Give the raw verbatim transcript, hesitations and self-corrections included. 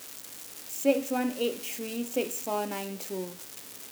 six one eight three six four nine two